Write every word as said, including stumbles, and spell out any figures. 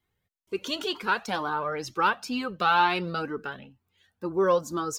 The Kinky Cocktail Hour is brought to you by Motor Bunny, the world's most